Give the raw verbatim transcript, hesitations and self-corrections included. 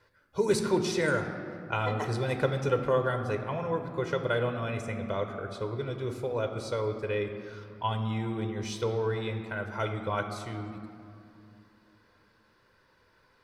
Who is Coach Sarah? Because um, when they come into the program, it's like, I want to work with Coach Sarah, but I don't know anything about her. So we're going to do a full episode today on you and your story and kind of how you got to